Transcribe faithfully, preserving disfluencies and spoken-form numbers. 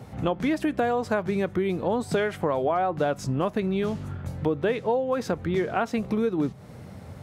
Now P S three titles have been appearing on search for a while, that's nothing new, but they always appear as included with